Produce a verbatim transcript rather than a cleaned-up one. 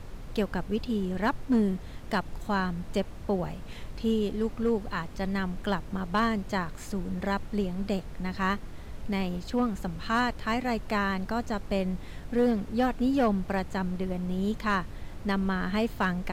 เกี่ยวกับวิธีรับมือกับความเจ็บป่วยที่ลูกๆอาจจะนำกลับมาบ้านจากศูนย์รับเลี้ยงเด็กนะคะในช่วงสัมภาษณ์ท้ายรายการก็จะเป็นเรื่องยอดนิยมประจำเดือนนี้ค่ะนำมาให้ฟังกัน